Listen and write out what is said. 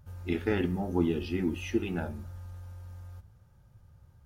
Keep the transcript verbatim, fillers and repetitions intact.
et réellement voyagé au Suriname.